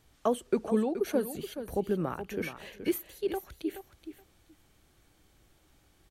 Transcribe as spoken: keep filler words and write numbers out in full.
Aus ökologischer Sicht problematisch ist jedoch die